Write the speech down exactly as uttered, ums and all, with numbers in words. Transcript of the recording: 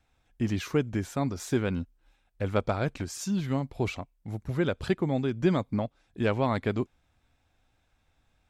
et les chouettes dessins de Sévanie. Elle va paraître le six juin prochain. Vous pouvez la précommander dès maintenant et avoir un cadeau